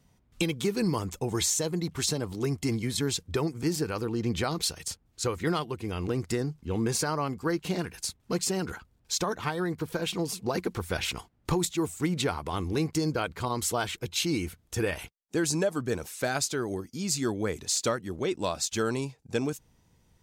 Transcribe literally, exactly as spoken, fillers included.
In a given month, over seventy percent of LinkedIn users don't visit other leading job sites. So if you're not looking on LinkedIn, you'll miss out on great candidates like Sandra. Start hiring professionals like a professional. Post your free job on linkedin dot com slash achieve today. There's never been a faster or easier way to start your weight loss journey than with